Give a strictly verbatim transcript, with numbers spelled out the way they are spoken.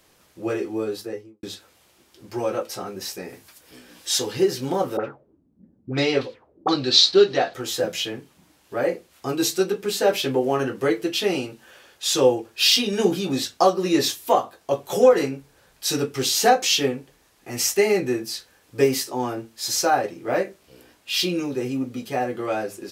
what it was that he was brought up to understand. So his mother may have understood that perception, right? Understood the perception, but wanted to break the chain. So she knew he was ugly as fuck according to the perception and standards based on society, right? She knew that he would be categorized as